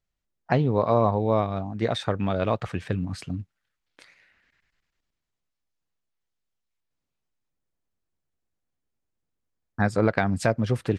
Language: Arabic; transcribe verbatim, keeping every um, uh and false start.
ايوه اه، هو دي اشهر م- لقطة في الفيلم اصلا. عايز اقول لك انا من ساعة ما شفت